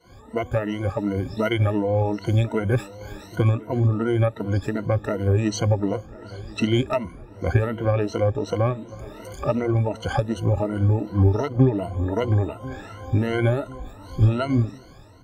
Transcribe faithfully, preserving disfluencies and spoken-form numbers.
bàkkaar yi nga xam ne bari na lool te ñu ngi koy def te noonu amul lu ñuy nattable ci ne bàkkaar yooyu sabab la ci liy am ndax yonente bi alayhi salaatu wasalaam am na lu mu wax ci xadis boo xam ne lu lu raglu la lu raglu la nee na lam